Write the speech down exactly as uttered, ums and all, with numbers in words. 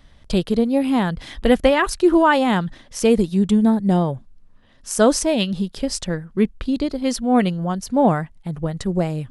Take it in your hand, but if they ask you who I am, say that you do not know." So saying, he kissed her, repeated his warning once more, and went away.